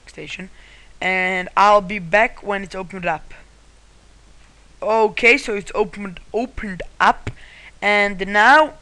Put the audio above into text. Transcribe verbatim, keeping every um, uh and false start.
station, and I'll be back when it's opened up. Okay, so it's opened opened up, and now